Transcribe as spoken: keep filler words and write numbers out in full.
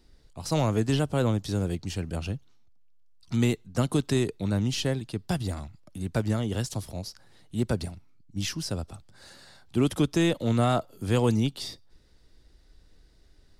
Alors ça, on en avait déjà parlé dans l'épisode avec Michel Berger. Mais d'un côté, on a Michel qui est pas bien. Il est pas bien, il reste en France. Il est pas bien. Michou, ça va pas. De l'autre côté, on a Véronique